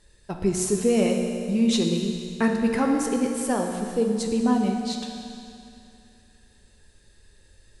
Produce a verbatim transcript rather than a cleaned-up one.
Up is severe, usually, and becomes in itself a thing to be managed.